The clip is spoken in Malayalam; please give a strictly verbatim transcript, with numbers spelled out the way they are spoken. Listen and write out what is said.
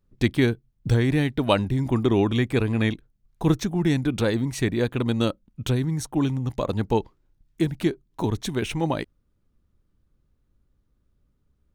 ഒറ്റയ്ക്ക് ധൈര്യായിട്ട് വണ്ടിയും കൊണ്ട് റോഡിലേക്ക് ഇറങ്ങണേൽ കുറച്ചുകൂടി എന്റെ ഡ്രൈവിംഗ് ശരിയാക്കണമെന്ന് ഡ്രൈവിംഗ് സ്കൂളിൽ നിന്ന് പറഞ്ഞപ്പോ എനിക്ക് കുറച്ച് വിഷമമായി.